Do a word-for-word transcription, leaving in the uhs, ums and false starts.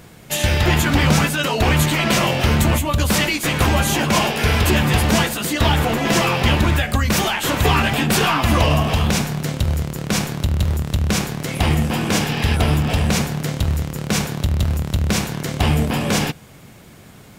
Picture me a wizard, a witch can't go. Torch Muggle cities and crush your hope. Death is priceless, your life will rob you. With that green flash of Avada Kedavra.